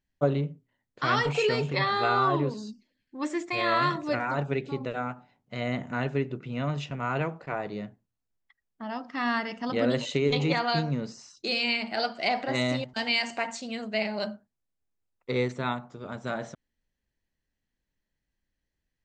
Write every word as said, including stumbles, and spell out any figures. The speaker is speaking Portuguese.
ali, cai Ai, no que chão, tem legal! vários. Vocês têm a É, árvore a do árvore que pinhão. dá, é, a árvore do pinhão se chama araucária. Araucária, aquela E ela é cheia bonitinha de que ela espinhos. é, ela é pra cima, É, né? As patinhas dela. exato. As, as